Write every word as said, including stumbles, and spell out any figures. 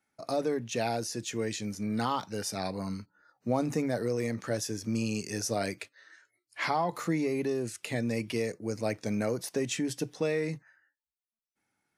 other jazz situations, not this album, one thing that really impresses me is like how creative can they get with like the notes they choose to play